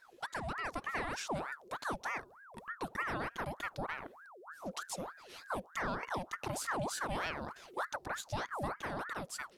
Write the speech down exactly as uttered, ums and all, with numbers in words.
No to prostě